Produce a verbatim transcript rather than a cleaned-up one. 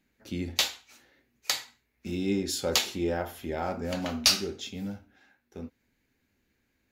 Aqui. Isso aqui é afiado, é uma guilhotina.